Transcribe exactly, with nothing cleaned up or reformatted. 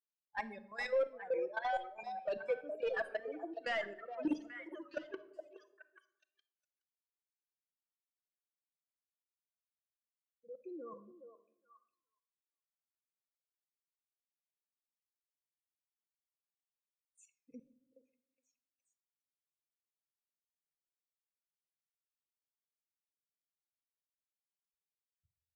Año Nuevo, Navidad, cualquier cosa, feliz cumpleaños. Creo que no.